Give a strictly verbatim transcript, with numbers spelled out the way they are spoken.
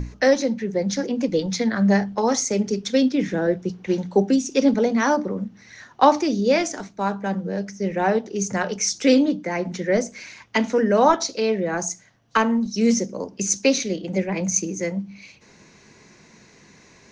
urgent provincial intervention on the R seventy twenty road between Koppies, Edenville and Heilbron. After years of pipeline work, the road is now extremely dangerous and for large areas unusable, especially in the rain season.